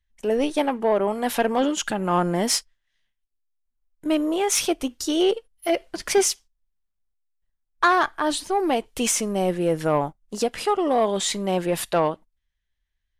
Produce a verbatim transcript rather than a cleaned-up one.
Δηλαδή για να μπορούν να εφαρμόζουν τους κανόνες με μια σχετική, ε, ξέρεις, α, ας δούμε τι συνέβη εδώ, για ποιο λόγο συνέβη αυτό,